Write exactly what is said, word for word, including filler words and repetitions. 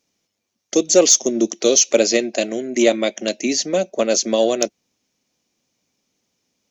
Tots els conductors presenten un diamagnetisme quan es mouen a